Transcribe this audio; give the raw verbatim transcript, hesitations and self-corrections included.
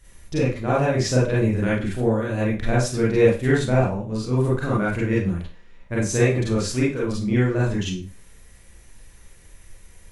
Dick, not having slept any the night before, and having passed through a day of fierce battle, was overcome after midnight, and sank into a sleep that was mere lethargy.